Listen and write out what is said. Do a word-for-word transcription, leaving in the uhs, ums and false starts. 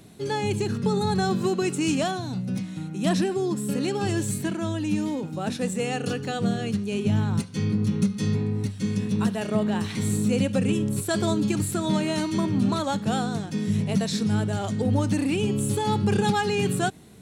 На этих планах бытия я живу, сливаюсь с ролью, ваше зеркало не я. А дорога серебрится тонким слоем молока. Это ж надо умудриться провалиться